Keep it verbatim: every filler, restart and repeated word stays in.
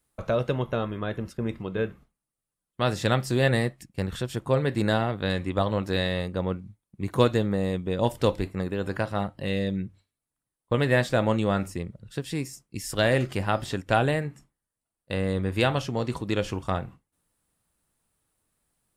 פתרתם אותם, ממה הייתם צריכים להתמודד? מה, זו שאלה מצוינת, כי אני חושב שכל מדינה, ודיברנו על זה גם עוד מקודם באוף טופיק, נגדיר את זה ככה, כל מדינה יש לה המון ניואנסים. אני חושב שישראל כהאב של טלנט, מביאה משהו מאוד ייחודי לשולחן.